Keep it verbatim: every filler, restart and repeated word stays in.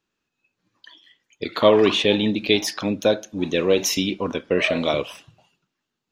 A cowrie shell indicates contact with the Red Sea or the Persian Gulf.